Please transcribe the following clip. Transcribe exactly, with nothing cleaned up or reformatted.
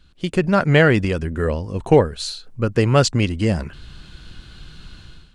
He could not marry the other girl, of course, but they must meet again.